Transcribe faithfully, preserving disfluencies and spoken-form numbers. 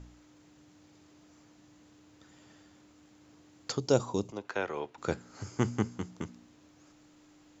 тут охотно коробка